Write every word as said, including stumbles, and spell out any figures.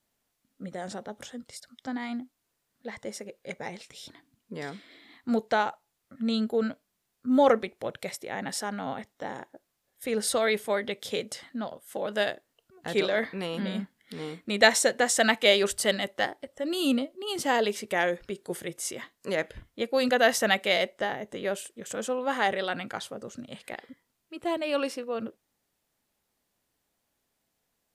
mitään sataprosenttista, mutta näin lähteessäkin epäiltiin. Joo. Mutta niin kuin Morbid-podcasti aina sanoo, että feel sorry for the kid, not for the killer. Etu, niin, niin. Niin, niin tässä, tässä näkee just sen, että, että niin, niin sääliksi käy pikku Fritsiä. Jep. Ja kuinka tässä näkee, että, että jos, jos olisi ollut vähän erilainen kasvatus, niin ehkä mitään ei olisi voinut